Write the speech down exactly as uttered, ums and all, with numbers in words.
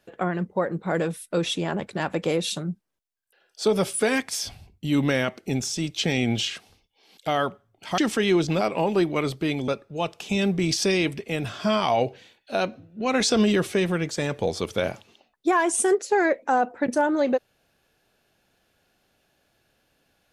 are an important part of oceanic navigation. So the facts you map in Sea Change are hard for you is not only what is being let, what can be saved and how. Uh, what are some of your favorite examples of that? Yeah, I center uh, predominantly, but